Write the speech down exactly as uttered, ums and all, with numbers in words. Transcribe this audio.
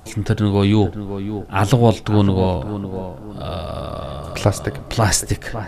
Тэр нөгөө юу алга болдгоо нөгөө пластик пластик